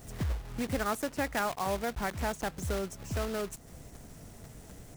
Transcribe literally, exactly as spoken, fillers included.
You can also check out all of our podcast episodes, show notes,